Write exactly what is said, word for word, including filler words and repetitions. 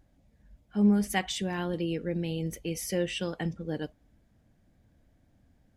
Homosexuality remains a social and political